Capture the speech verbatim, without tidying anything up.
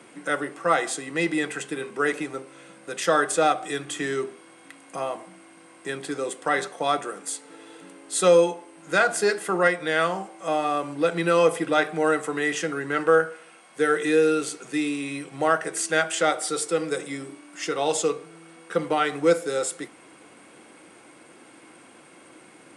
every price. So you may be interested in breaking the, the charts up into, um, into those price quadrants. So that's it for right now. Um, let me know if you'd like more information. Remember, there is the market snapshot system that you should also combine with this.